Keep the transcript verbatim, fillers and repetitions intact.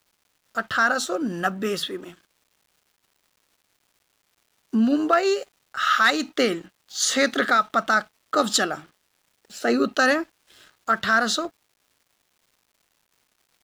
अठारह सौ नब्बे ईस्वी में। मुंबई हाई तेल क्षेत्र का पता कब चला? सही उत्तर है अठारह सौ